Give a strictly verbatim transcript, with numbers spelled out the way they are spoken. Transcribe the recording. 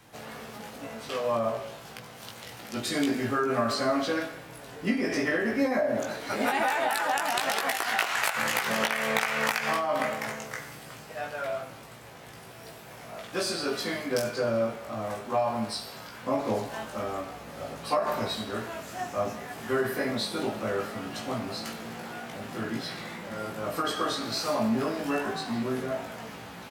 So uh, the tune that you heard in our sound check, you get to hear it again. um, and uh, this is a tune that uh, uh, Robin's uncle, uh, uh, Clark Plessinger, a very famous fiddle player from the twenties and thirties, uh, the first person to sell a million records. Can you believe that?